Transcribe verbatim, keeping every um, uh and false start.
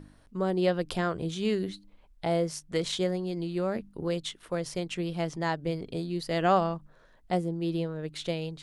money of account is used as the shilling in New York, which for a century has not been in use at all as a medium of exchange.